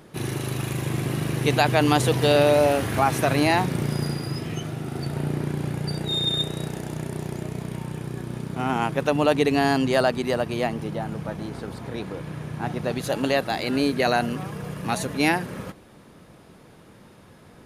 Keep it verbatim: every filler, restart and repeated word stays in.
Kita akan masuk ke klasternya. Nah, ketemu lagi dengan dia lagi dia lagi yang jangan lupa di subscribe. Nah, kita bisa melihat, nah, ini jalan masuknya.